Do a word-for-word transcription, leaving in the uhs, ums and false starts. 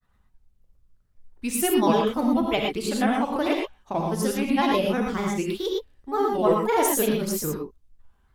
পিছে মলখম্ব প্ৰেক্টিশ্যনাৰসকলে সহজতে দিয়া দেহৰ ভাঁজ দেখি মই বৰকৈ আচৰিত হৈছোঁ।